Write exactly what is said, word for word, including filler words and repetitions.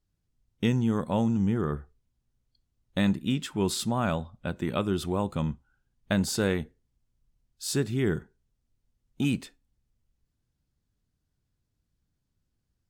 in your own mirror, and each will smile at the other's welcome and say, "Sit here, eat."